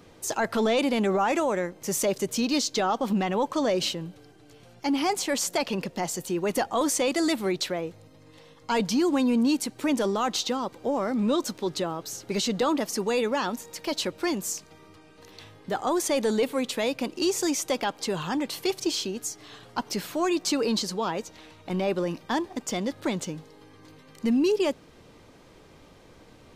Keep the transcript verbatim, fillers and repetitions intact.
are collated in the right order to save the tedious job of manual collation. Enhance your stacking capacity with the O C delivery tray. Ideal when you need to print a large job or multiple jobs, because you don't have to wait around to catch your prints. The O C delivery tray can easily stack up to one hundred fifty sheets, up to forty-two inches wide, enabling unattended printing. The media